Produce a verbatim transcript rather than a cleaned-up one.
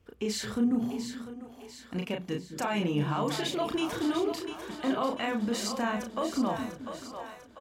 is genoeg. Is genoeg. Is genoeg. En ik heb de tiny houses nog niet genoemd. En oh, er bestaat ook nog